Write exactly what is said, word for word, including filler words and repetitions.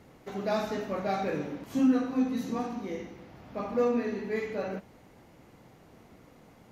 खुदा से पर्दा करूं, सुन रखूं जिस वक्त ये कपड़ों में लिपेट कर